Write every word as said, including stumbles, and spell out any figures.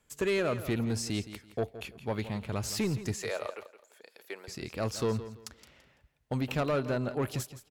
registrerad filmmusik och vad vi kan kalla syntiserad filmmusik. Alltså om vi kallar den orkest-